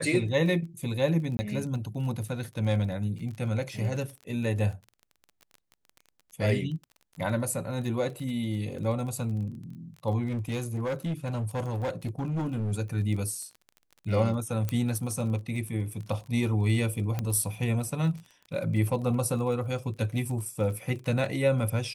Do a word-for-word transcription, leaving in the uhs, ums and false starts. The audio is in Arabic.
في كتير. الغالب في الغالب انك مم. لازم أن تكون متفرغ تماما، يعني انت مالكش مم. هدف الا ده. ايوه. فاهمني؟ يعني مثلا انا دلوقتي، لو انا مثلا طبيب امتياز دلوقتي، فانا مفرغ وقتي كله للمذاكره دي بس. لو انا مم. مثلا، في ناس مثلا ما بتيجي في في التحضير وهي في الوحده الصحيه مثلا، لا بيفضل مثلا هو يروح ياخد تكليفه في في حته نائيه ما فيهاش